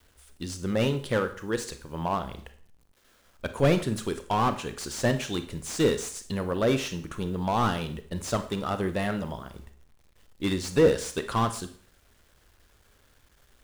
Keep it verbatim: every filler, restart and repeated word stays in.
is the main characteristic of a mind. Acquaintance with objects essentially consists in a relation between the mind and something other than the mind. It is this that constitutes